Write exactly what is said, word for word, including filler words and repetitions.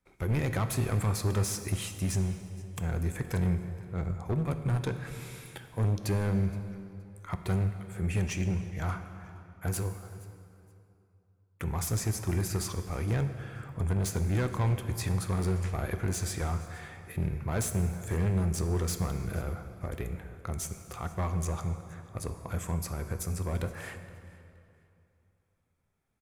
Bei mir ergab sich einfach so, dass ich diesen äh, Defekt an dem äh, Home-Button hatte und ähm, habe dann für mich entschieden, ja, also du machst das jetzt, du lässt das reparieren und wenn es dann wiederkommt, beziehungsweise bei Apple ist es ja in den meisten Fällen dann so, dass man äh, bei den ganzen tragbaren Sachen, also iPhones, iPads und so weiter,